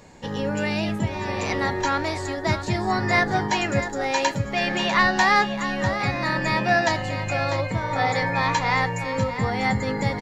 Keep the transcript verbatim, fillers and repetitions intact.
Erase it, and I promise you that you will never be replaced. Baby, I love you, and I'll never let you go. But if I have to, boy, I think that